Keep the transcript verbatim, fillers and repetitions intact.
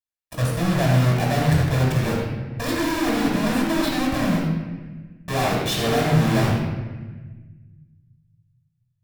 פסטים ואני עדיין מחכה לכיוון. וואי, שאלה מובילה.